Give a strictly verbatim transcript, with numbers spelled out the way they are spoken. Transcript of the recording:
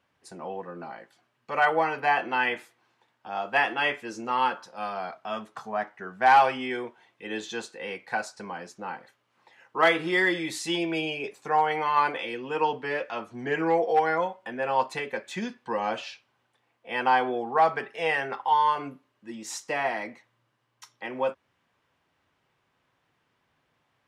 It's an older knife. But I wanted that knife. Uh, that knife is not uh, of collector value. It is just a customized knife. Right here you see me throwing on a little bit of mineral oil, and then I'll take a toothbrush and I will rub it in on the stag. And what